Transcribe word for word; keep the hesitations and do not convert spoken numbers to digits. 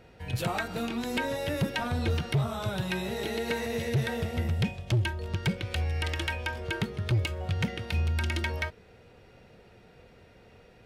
जागम ये फल पाए,